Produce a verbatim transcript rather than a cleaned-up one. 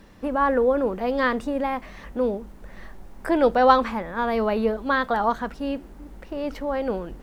ที่บ้านรู้ว่าหนูได้งานที่แรกหนูคือหนูไปวางแผนอะไรไว้เยอะมากแล้วอะค่ะพี่พี่ช่วยหนู